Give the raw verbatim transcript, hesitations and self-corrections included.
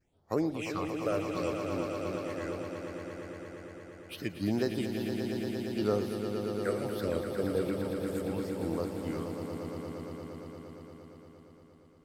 Hangi şartlarda gerekiyor? İşte dinledik biraz yarım saatten beri konuşmak diyor.